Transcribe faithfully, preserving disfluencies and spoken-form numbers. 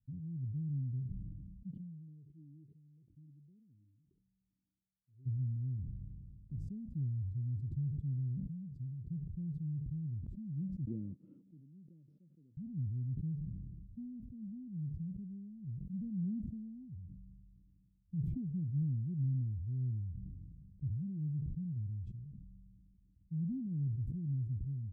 The safety officer wants to talk to you about an accident that took place on the road two weeks ago, where the new guy suffered a head injury because he left a head on top of a ladder and then moved the ladder. If you're like me, your memory is very good, but how do you overcome that issue? Now, we know that the three most important